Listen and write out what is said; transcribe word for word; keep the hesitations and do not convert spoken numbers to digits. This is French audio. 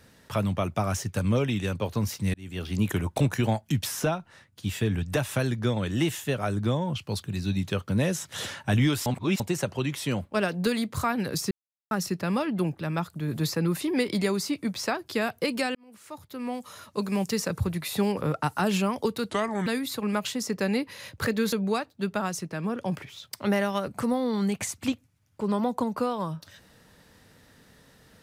Pranopal paracétamol. Il est important de signaler, Virginie, que le concurrent U P S A, qui fait le Dafalgan et l'Efferalgan, je pense que les auditeurs connaissent, a lui aussi augmenté sa production. Voilà, Doliprane, c'est paracétamol, donc la marque de, de Sanofi, mais il y a aussi U P S A qui a également fortement augmenté sa production euh, à Agen. Au total, on a eu sur le marché cette année près de deux boîtes de paracétamol en plus. Mais alors, comment on explique qu'on en manque encore ?